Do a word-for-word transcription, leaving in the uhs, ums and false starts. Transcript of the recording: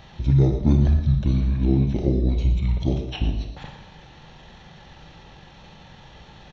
Fy'n arbennig i deuluoedd a oedd wedi gartref.